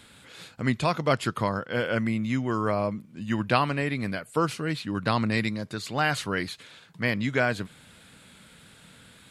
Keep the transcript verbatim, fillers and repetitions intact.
I mean, talk about your car. I mean, you were um, you were dominating in that first race. You were dominating at this last race. Man, you guys have